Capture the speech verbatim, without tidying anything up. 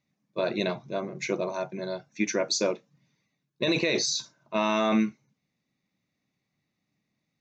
But, you know, I'm sure that'll happen in a future episode. In any case, um,